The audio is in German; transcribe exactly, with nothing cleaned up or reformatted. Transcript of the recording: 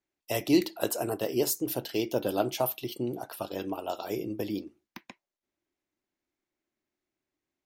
Er gilt als einer der ersten Vertreter der landschaftlichen Aquarellmalerei in Berlin.